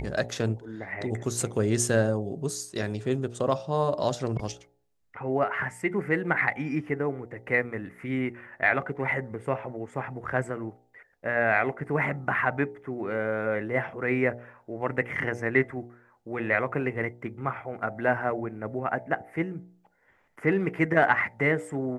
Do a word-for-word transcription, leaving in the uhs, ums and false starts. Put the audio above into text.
اكشن كل حاجة. وقصه كويسه. وبص يعني فيلم بصراحه عشرة من عشرة. هو حسيته فيلم حقيقي كده ومتكامل، في علاقة واحد بصاحبه وصاحبه خذله، آه علاقة واحد بحبيبته آه اللي هي حورية وبرضك خذلته، والعلاقة اللي كانت تجمعهم قبلها وان ابوها قتل. لا، فيلم فيلم كده احداثه